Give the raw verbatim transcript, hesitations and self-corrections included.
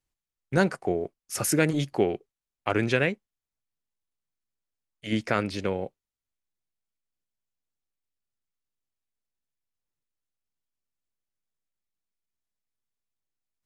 なんかこう、さすがに一個あるんじゃない？いい感じの。